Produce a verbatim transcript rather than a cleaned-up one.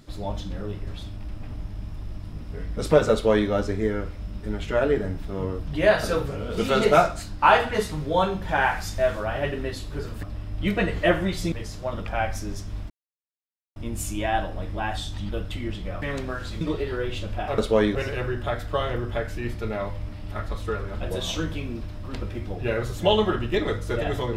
It was launched in the early years. Very I suppose that's why you guys are here in Australia then for yeah. So the first PAX. I've missed one PAX ever. I had to miss because of you've been to every single one of the PAXes in Seattle, like last two years ago. Family emergency, single iteration of PAX. That's why you've been to every PAX Prime, every PAX East, and now PAX Australia. It's wow. a shrinking group of people. Yeah, it was a small number to begin with. So yeah. I think it was only